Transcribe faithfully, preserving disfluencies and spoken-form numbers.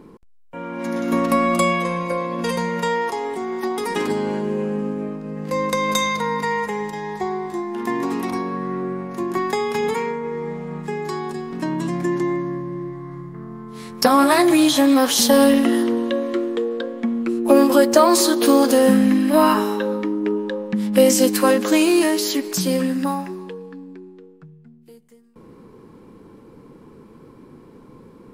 Dans la nuit je marche seule, ombre danse autour de moi, les étoiles brillent subtilement.